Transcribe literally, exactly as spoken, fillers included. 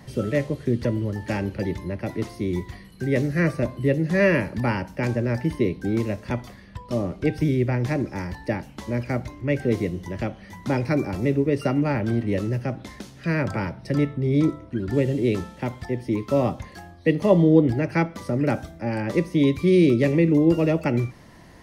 ส่วนแรกก็คือจำนวนการผลิตนะครับ เอฟ ซี เหรียญห้าเหรียญห้าบาทกาญจนาภิเษกนี้แหละครับก็ เอฟ ซี บางท่านอาจจะนะครับไม่เคยเห็นนะครับบางท่านอาจไม่รู้ด้วยซ้ำว่ามีเหรียญนะครับห้าบาทชนิดนี้อยู่ด้วยนั่นเองครับ เอฟ ซี ก็เป็นข้อมูลนะครับสำหรับ อ่า เอฟ ซี ที่ยังไม่รู้ก็แล้วกัน